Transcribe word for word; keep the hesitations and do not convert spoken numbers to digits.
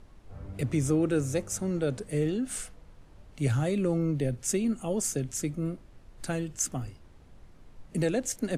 Episode sechshundertelf Die Heilung der zehn Aussätzigen Teil zwei. In der letzten